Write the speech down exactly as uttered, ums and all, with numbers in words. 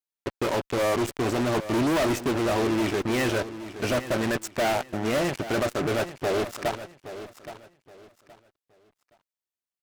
od ruského zemného plynu a vy ste teda hovorili, že nie, že držať sa Nemecka nie, že treba sa držať Poľska.